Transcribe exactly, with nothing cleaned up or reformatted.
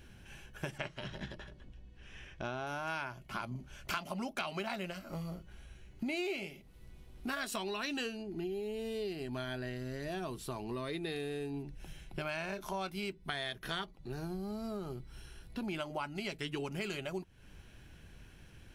อ่าถามถามความรู้เก่าไม่ได้เลยนะนี่หน้าสองร้อยเอ็ดนี่มาแล้วสองร้อยเอ็ดใช่ไหมข้อที่แปดครับถ้ามีรางวัลนี่อยากจะโยนให้เลยนะคุณ